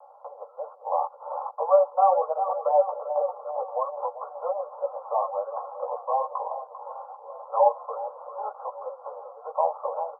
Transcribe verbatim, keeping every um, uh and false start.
this block. But right now we're going to get back to the picture with one from Brazilian singer-songwriter Priscilla Branco. He's known for his spiritual Christian music, also has